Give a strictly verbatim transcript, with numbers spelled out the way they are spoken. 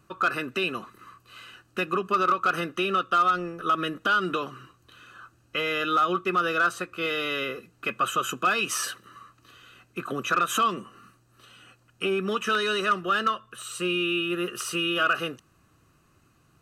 rock argentino. Este grupo de rock argentino estaban lamentando eh, la última desgracia que, que pasó a su país, y con mucha razón. Y muchos de ellos dijeron, bueno, si, si Argentina